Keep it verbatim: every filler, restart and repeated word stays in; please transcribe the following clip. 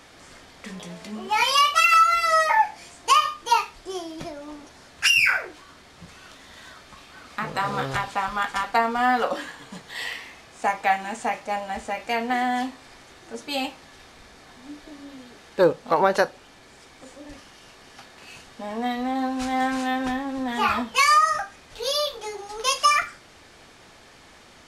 Dun, dun, dun. Atama, atama, atama loh. Sakana, sakana, sakana. Terus piye? Tuh, kok macet? Na na na na na na.